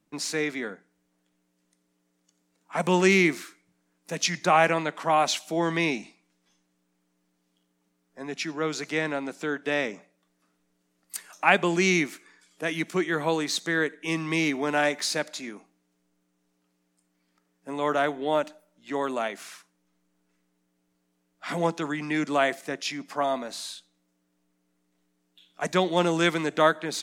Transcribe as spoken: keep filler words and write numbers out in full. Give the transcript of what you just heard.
and Savior. I believe that you died on the cross for me and that you rose again on the third day. I believe that you put your Holy Spirit in me when I accept you. And Lord, I want your life. I want the renewed life that you promise. I don't want to live in the darkness